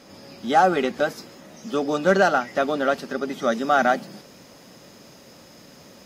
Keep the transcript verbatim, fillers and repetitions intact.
या वेळेतच जो गोंधळ झाला त्या गोंधळात छत्रपती शिवाजी महाराज